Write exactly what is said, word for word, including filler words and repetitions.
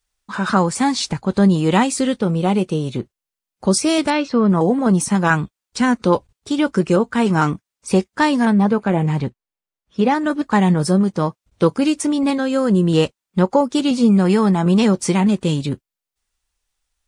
母を産したことに由来すると見られている。古生代層の主に砂岩、チャート、気力凝灰岩、石灰岩などからなる。平の部から望むと、独立峰のように見え、ノコギリ人のような峰を連ねている。